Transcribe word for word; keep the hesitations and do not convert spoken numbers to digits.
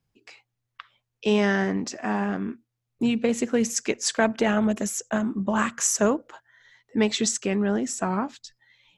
And um, you basically get scrubbed down with this um, black soap that makes your skin really soft.